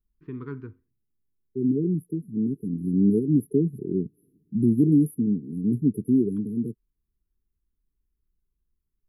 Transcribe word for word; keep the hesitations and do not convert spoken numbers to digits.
في المجال ده؟ المجال مفتوح عامةً، يعني المجال مفتوح وبييجي له ناس من أماكن كتير، يعني أنت عندك